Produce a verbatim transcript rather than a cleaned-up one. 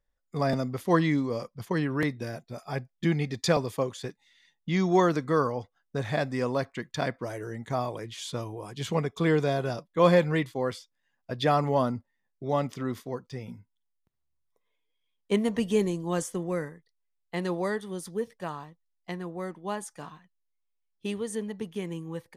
Lana, before you uh, before you read that, uh, I do need to tell the folks that you were the girl that had the electric typewriter in college. So I uh, just wanted to clear that up. Go ahead and read for us uh, John one, one through fourteen. In the beginning was the Word, and the Word was with God, and the Word was God. He was in the beginning with